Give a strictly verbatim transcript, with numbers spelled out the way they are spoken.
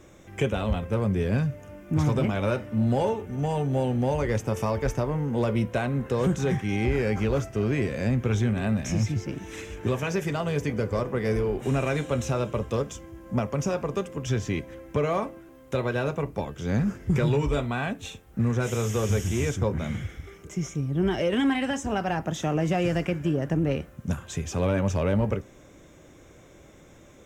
Què tal, Marta? Bon dia. Escolta, m'ha agradat molt, molt, molt, molt aquesta falca. Estàvem levitant tots aquí, aquí a l'estudi, eh? Impressionant, eh? Sí, sí, sí. I la frase final no hi estic d'acord, perquè diu una ràdio pensada per tots. Bé, pensada per tots potser sí, però treballada per pocs, eh? Que l'u de maig, nosaltres dos aquí, escolta'm. Sí, sí, era una, era una manera de celebrar, per això, la joia d'aquest dia, també. No, sí, celebrem-ho, celebrem-ho, perquè